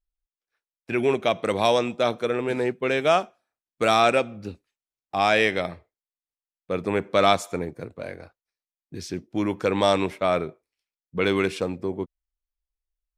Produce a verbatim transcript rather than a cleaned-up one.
त्रिगुण का प्रभाव अंतःकरण में नहीं पड़ेगा, प्रारब्ध आएगा पर तुम्हें परास्त नहीं कर पाएगा। जैसे पूर्व कर्मानुसार बड़े बड़े संतों को